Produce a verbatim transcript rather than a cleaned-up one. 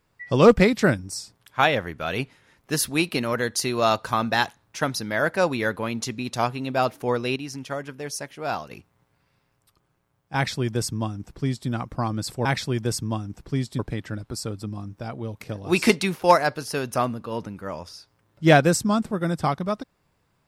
Hello, patrons. Hi, everybody. This week, in order to uh, combat Trump's America, we are going to be talking about four ladies in charge of their sexuality. Actually, this month, please do not promise four. Actually, this month, please do patron episodes a month. That will kill us. We could do four episodes on the Golden Girls. Yeah, this month we're going to talk about the